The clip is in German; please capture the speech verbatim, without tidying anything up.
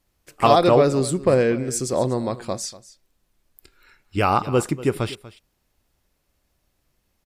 Gerade glaub, bei so Superhelden ist es auch nochmal krass. Ja, aber es gibt ja verschiedene